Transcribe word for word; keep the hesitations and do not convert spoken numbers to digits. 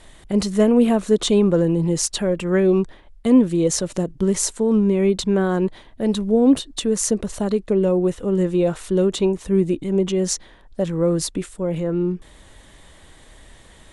And then we have the chamberlain in his third room, envious of that blissful married man, and warmed to a sympathetic glow with Olivia floating through the images that rose before him.